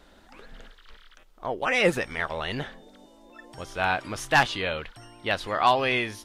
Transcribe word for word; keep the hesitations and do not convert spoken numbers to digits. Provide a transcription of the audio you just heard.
Oh, what is it, Marilyn? What's that? Mustachioed. Yes, we're always